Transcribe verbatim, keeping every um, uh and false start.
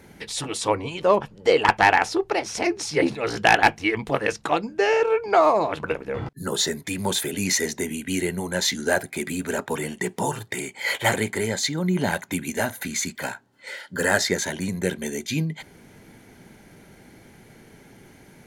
Su sonido delatará su presencia y nos dará tiempo de escondernos. Nos sentimos felices de vivir en una ciudad que vibra por el deporte, la recreación y la actividad física. Gracias al Inder Medellín,